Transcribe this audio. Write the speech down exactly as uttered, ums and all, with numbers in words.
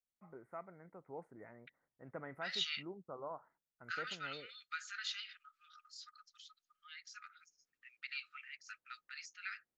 صعب ان انت تواصل يعني. انت ما ينفعش ماشي تلوم صلاح، انا انا شايف مش ان هي. بلومه، بس انا شايف ان هو خلاص فقد فرصته ان هو يكسب. انا حاسس ان ديمبلي هو اللي هيكسب لو باريس طلعت.